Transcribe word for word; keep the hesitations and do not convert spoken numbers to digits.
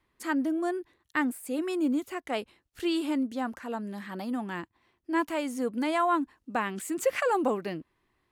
सानदोंमोन आं से मिनिटनि थाखाय फ्रि हेन्ड ब्याम खालामनो हानाय नङा, नाथाय जोबनायाव आं बांसिनसो खालामबावदों।